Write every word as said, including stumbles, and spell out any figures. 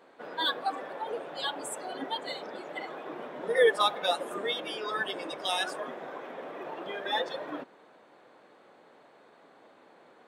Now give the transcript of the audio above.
We're going to talk about three D learning in the classroom. Can you imagine?